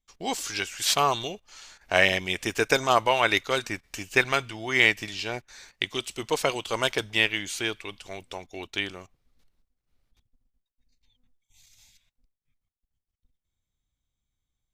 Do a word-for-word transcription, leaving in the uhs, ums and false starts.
Ouf, je suis sans mots. Hey, mais t'étais tellement bon à l'école, t'es, t'es tellement doué et intelligent. Écoute, tu peux pas faire autrement que de bien réussir, toi, de ton, ton côté, là.